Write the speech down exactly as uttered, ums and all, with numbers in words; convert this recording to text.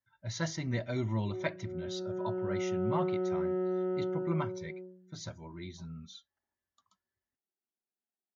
assessing the overall effectiveness of Operation Market Time is problematic for several reasons.